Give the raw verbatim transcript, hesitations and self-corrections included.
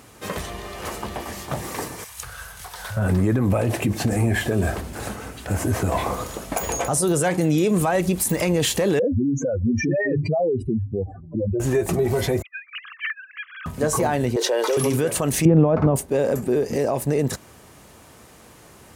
In jedem Wald gibt es eine enge Stelle. Das ist so. Hast du gesagt, in jedem Wald gibt es eine enge Stelle? So ist das. Wie schnell klaue ich den Spruch. Aber das ist jetzt nämlich wahrscheinlich... Das ist die eigentliche Challenge. Und die wird von vielen Leuten auf, äh, auf eine Interesse